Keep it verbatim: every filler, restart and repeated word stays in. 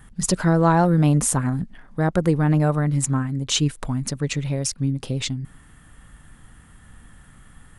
Mister Carlyle remained silent, rapidly running over in his mind the chief points of Richard Hare's communication.